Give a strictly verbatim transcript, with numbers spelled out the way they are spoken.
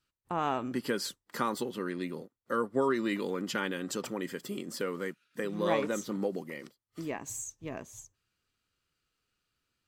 Um, because consoles are illegal, or were illegal in China until twenty fifteen, so they, they love right. them some mobile games. Yes, yes.